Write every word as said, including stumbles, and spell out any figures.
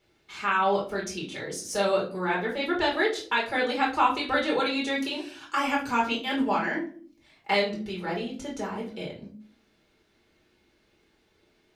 How for teachers. So grab your favorite beverage. I currently have coffee. Bridget, what are you drinking? I have coffee and water. And be ready to dive in.